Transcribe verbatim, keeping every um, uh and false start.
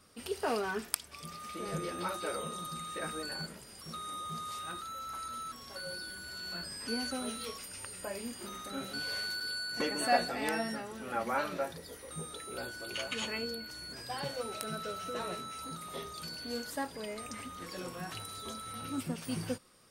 Chiquito, ¿va? Sí, había más, pero se arruinaron. ¿Y eso? Sí, buscar también una banda, gran soldado. Los reyes. Y un sapo, ¿eh? Un sapito.